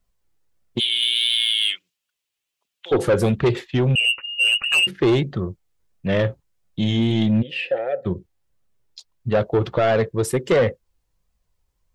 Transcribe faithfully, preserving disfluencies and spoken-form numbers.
E, pô, fazer um perfil feito, né? E nichado, de acordo com a área que você quer.